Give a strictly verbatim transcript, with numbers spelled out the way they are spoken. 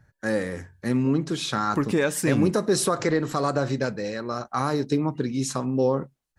É, é muito chato. Porque assim... É muita pessoa querendo falar da vida dela. Ah, eu tenho uma preguiça, amor.